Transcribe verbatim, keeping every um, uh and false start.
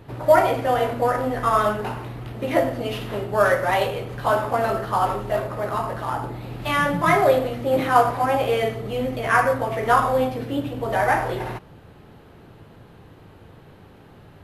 Corn is so important um, because it's an interesting word, right? It's called corn on the cob instead of corn off the cob. And finally, we've seen how corn is used in agriculture not only to feed people directly,